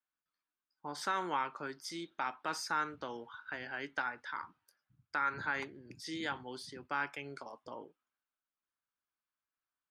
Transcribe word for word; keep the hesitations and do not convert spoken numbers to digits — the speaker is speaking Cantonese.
學生話佢知白筆山道係喺大潭，但係唔知有冇小巴經嗰度